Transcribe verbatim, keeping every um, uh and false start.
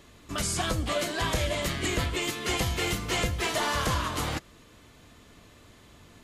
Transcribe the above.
Masando el aire,